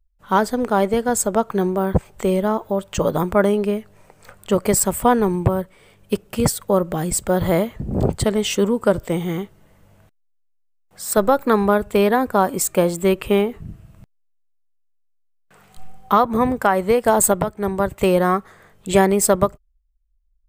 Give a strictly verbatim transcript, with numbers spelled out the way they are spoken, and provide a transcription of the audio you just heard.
आज हम कायदे का सबक नंबर तेरह और चौदह पढ़ेंगे, जो कि सफ़ा नंबर इक्कीस और बाईस पर है। चलें शुरू करते हैं। सबक नंबर तेरह का स्केच देखें। अब हम कायदे का सबक नंबर तेरह यानी सबक